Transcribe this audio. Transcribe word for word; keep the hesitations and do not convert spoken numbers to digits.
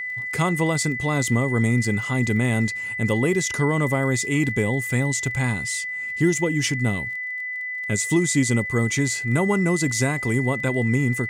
Convalescent plasma remains in high demand, and the latest coronavirus aid bill fails to pass. Here's what you should know. As flu season approaches, no one knows exactly what that will mean for